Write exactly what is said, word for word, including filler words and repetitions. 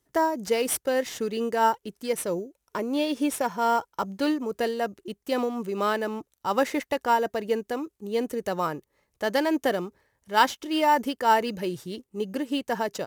दत्ता Jasper Schuringa इत्यसौ अन्यैः सह अब्दुल् मुतल्लब् इत्यमुं विमानम् अवशिष्टकालपर्यन्तं नियन्त्रितवान्, तदनन्तरं राष्ट्रियाधिकारिभैः निगृहीतः च।